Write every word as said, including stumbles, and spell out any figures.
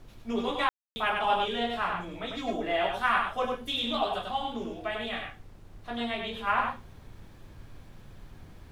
หนูต้องการฟันตอนนี้เลยค่ะหนูไม่อยู่แล้วค่ะคนจีนเมื่อออกจากห้องหนูไปเนี่ยทำยังไงดีคะ